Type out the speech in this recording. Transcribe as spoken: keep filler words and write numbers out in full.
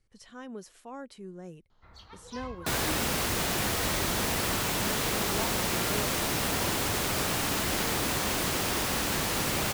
The time was far too late. The snow was...